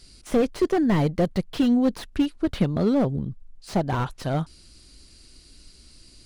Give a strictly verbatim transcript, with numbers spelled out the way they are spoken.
"Say to the knight that the king would speak with him alone," said Arthur.